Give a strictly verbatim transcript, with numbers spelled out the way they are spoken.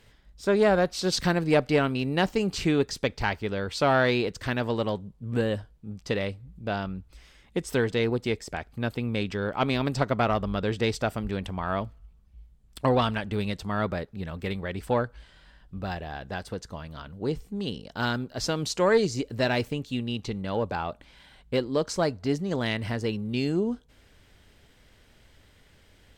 So yeah, that's just kind of the update on me. Nothing too spectacular. Sorry, it's kind of a little bleh today. Um, it's Thursday. What do you expect? Nothing major. I mean, I'm going to talk about all the Mother's Day stuff I'm doing tomorrow. Or well, I'm not doing it tomorrow, but, you know, getting ready for. But uh, that's what's going on with me. Um, some stories that I think you need to know about. It looks like Disneyland has a new